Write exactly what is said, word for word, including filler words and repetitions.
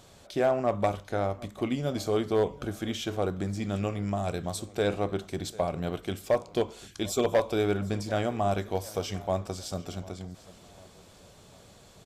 Chi ha una barca piccolina di solito preferisce fare benzina non in mare ma su terra perché risparmia, perché il fatto, il solo fatto di avere il benzinaio a mare costa cinquanta sessanta centesimi.